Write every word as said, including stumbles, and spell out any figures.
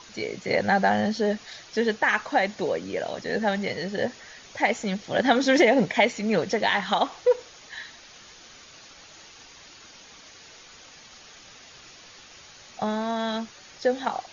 姐姐，那当然是就是大快朵颐了。我觉得他们简直是太幸福了，他们是不是也很开心有这个爱好？嗯，真好。